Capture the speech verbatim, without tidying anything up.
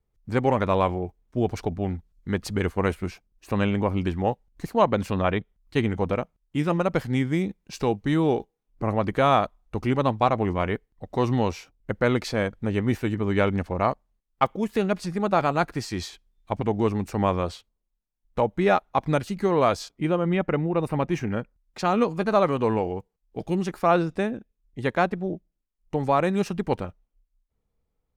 δεν μπορώ να καταλάβω πού αποσκοπούν με τις συμπεριφορές τους στον ελληνικό αθλητισμό, και όχι μόνο απέναντι στον Άρη και γενικότερα. Είδαμε ένα παιχνίδι στο οποίο πραγματικά το κλίμα ήταν πάρα πολύ βαρύ. Ο κόσμος επέλεξε να γεμίσει το γήπεδο για άλλη μια φορά. Ακούστηκαν κάποια συνθήματα αγανάκτησης από τον κόσμο της ομάδας, τα οποία από την αρχή κιόλας είδαμε μια πρεμούρα να σταματήσουν. Ξαναλέω, δεν καταλαβαίνω τον λόγο. Ο κόσμος εκφράζεται για κάτι που τον βαραίνει όσο τίποτα.